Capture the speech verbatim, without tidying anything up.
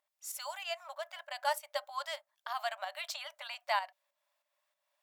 சூரியன் முகத்தில் பிரகாசித்த போது அவர் மகிழ்ச்சியில் திளைத்தார்.